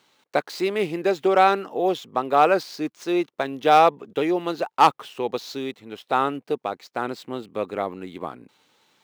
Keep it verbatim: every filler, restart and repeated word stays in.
تقسیٖم ہندس دوران اوس بنگالس سۭتۍ سۭتۍ پنجاب دۄیو منٛزٕ اکھ صوبس سۭتۍ ہندوستان تہٕ پٲکستانس منٛز بٲگراونہٕ یِوان۔